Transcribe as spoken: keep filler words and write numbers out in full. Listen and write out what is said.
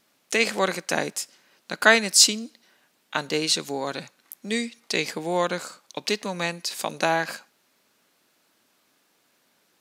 tegenwoordige tijd, dan kan je het zien aan deze woorden. Nu, tegenwoordig, op dit moment, vandaag.